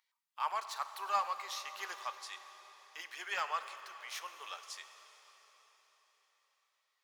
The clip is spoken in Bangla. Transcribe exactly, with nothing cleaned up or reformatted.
আমার ছাত্ররা আমাকে সেকেলে ভাবছে, এই ভেবে আমার কিন্তু বিষণ্ণ লাগছে।